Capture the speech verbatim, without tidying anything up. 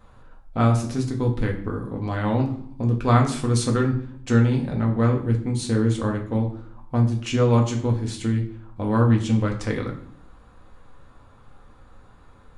a statistical paper of my own on the plans for the Southern Journey and a well-written serious article on the geological history of our region by Taylor.